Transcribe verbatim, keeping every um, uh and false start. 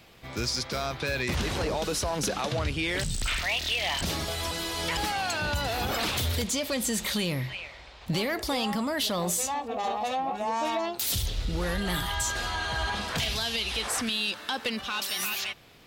This is Tom Petty. They play all the songs that I want to hear. Crank it up. Oh. The difference is clear. They're playing commercials. We're not. I love it. It gets me up and popping.